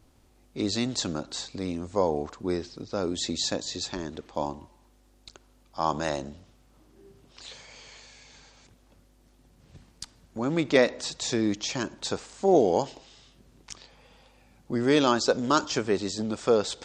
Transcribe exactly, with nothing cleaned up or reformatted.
is intimately involved with those he sets his hand upon. Amen. When we get to chapter four, we realise that much of it is in the first